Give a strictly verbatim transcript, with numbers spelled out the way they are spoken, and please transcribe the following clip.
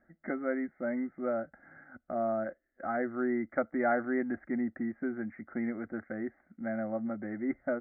because Eddie sings that uh, Ivory cut the ivory into skinny pieces and she cleaned it with her face. Man, I love my baby.